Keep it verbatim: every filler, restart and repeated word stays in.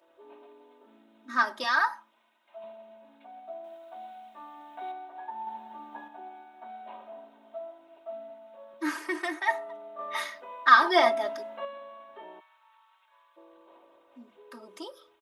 हाँ, क्या? आ गया था तू। तूती?